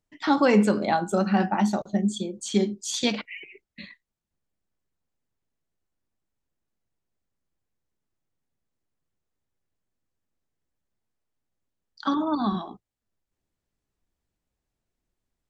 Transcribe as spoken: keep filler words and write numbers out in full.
他会怎么样做？他把小番茄切切开。哦